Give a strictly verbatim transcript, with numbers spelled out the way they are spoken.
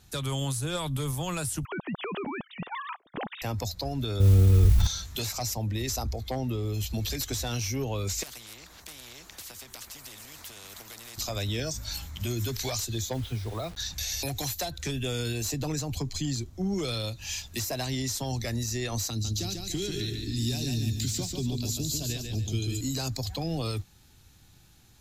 De onze heures devant la soupe. C'est important de, de se rassembler, c'est important de se montrer parce que c'est un jour férié, payé, ça fait partie des luttes pour gagner les travailleurs, de, de pouvoir se défendre ce jour-là. On constate que de, c'est dans les entreprises où euh, les salariés sont organisés en syndicat qu'il y a une plus forte augmentation de salaire. Donc euh, il est important... Euh,